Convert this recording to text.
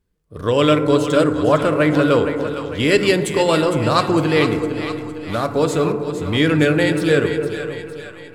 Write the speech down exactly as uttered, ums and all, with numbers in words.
Roller coaster, water రైడ్లలో ఏది ఎంచుకోవాలో నాకు వదిలేయండి. నా కోసం మీరు నిర్ణయించలేరు.